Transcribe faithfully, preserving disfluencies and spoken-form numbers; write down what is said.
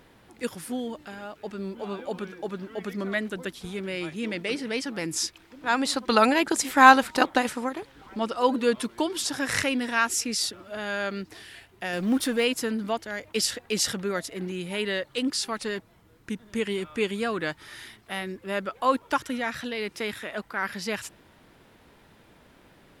uw gevoel uh, op, een, op, een, op, het, op, het, op het moment dat, dat je hiermee, hiermee bezig, bezig bent. Waarom is dat belangrijk dat die verhalen verteld blijven worden? Want ook de toekomstige generaties uh, uh, moeten weten wat er is, is gebeurd in die hele inktzwarte peri- periode. En we hebben ooit tachtig jaar geleden tegen elkaar gezegd: